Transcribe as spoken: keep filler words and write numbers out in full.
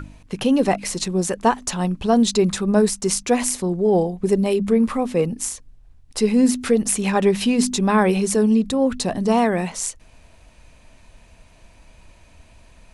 The King of Exeter was at that time plunged into a most distressful war with a neighbouring province, to whose prince he had refused to marry his only daughter and heiress.